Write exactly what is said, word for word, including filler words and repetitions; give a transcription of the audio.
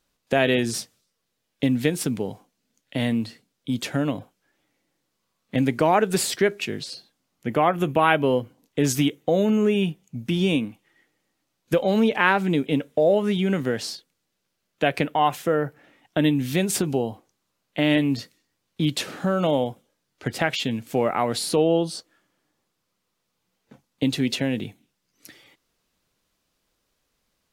that is invincible and eternal. And the God of the Scriptures, the God of the Bible, is the only being, the only avenue in all the universe that can offer an invincible and eternal protection for our souls into eternity.